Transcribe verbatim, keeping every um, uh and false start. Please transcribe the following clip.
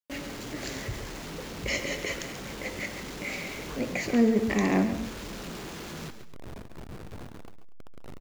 Next one, um,